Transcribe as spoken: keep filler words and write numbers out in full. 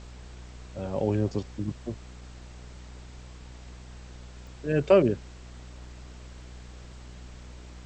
Eee, oynatırsın. Eee, tabii.